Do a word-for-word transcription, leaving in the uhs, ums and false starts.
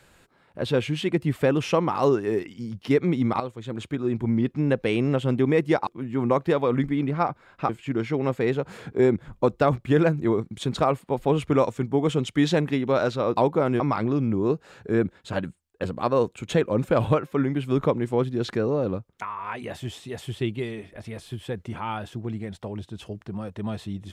Altså, jeg synes ikke, at de er faldet så meget øh, igennem i meget, for eksempel spillet ind på midten af banen og sådan. Det er jo mere, at de er jo nok der, hvor Lyngby egentlig har, har situationer og faser. Øhm, og der er jo Bjelland jo central forsvarsspiller, og Finn Bogerson spidsangriber, altså afgørende og manglede noget. Øhm, så har det altså bare været totalt unfair hold for Lyngbys vedkommende i forhold til de her skader, eller? Nej, jeg synes, jeg synes ikke... Altså, jeg synes, at de har Superligaens dårligste trup, det må, det må jeg sige.